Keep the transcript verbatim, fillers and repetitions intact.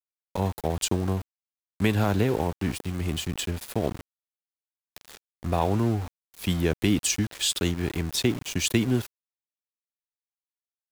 og gråtoner, men har lav opløsning med hensyn til form. Magno fire B tyk stribe M T systemet